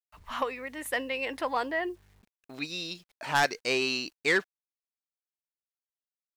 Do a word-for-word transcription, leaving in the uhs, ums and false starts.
while we were descending into London? We had a air